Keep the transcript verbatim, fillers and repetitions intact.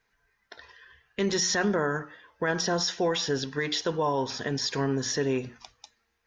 In December, Rantzau's forces breached the walls and stormed the city.